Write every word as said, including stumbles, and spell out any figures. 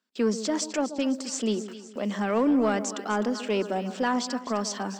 He was just dropping to sleep when her own words to Aldous Raeburn flashed across her.